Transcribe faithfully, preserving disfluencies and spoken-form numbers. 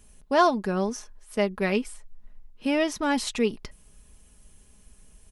"Well, girls," said Grace, "here is my street."